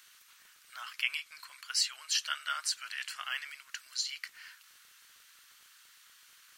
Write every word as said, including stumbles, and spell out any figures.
Nach gängigen Kompressionsstandards würde etwa eine Minute Musik